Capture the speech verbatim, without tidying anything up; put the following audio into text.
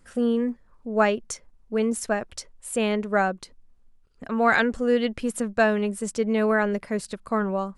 clean, white, windswept, sand-rubbed. A more unpolluted piece of bone existed nowhere on the coast of Cornwall.